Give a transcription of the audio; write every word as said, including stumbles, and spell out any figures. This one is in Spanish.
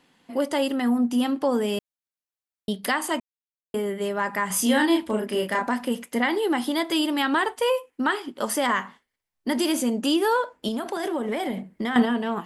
Me cuesta irme un tiempo de mi casa de, de vacaciones porque capaz que extraño. Imagínate irme a Marte, más, o sea, no tiene sentido y no poder volver. No, no, no.